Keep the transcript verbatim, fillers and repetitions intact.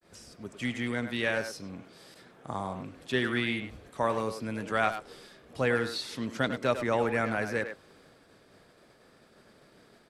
with Juju, M V S, and um, Jay Reed, Carlos, and then the draft players from Trent McDuffie all the way down to Isaiah